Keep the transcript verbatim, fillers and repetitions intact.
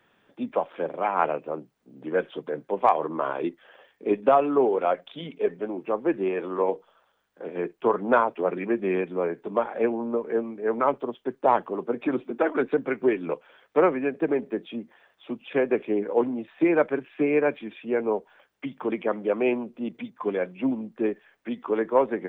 Tito a Ferrara diverso tempo fa ormai, e da allora chi è venuto a vederlo è tornato a rivederlo, ha detto ma è un, è, un, è un altro spettacolo, perché lo spettacolo è sempre quello, però evidentemente ci succede che ogni sera per sera ci siano piccoli cambiamenti, piccole aggiunte, piccole cose che